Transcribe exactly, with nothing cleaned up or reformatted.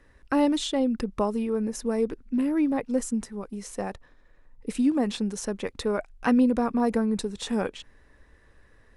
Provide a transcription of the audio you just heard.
I am ashamed to bother you in this way, but Mary might listen to what you said. If you mentioned the subject to her, I mean about my going into the church,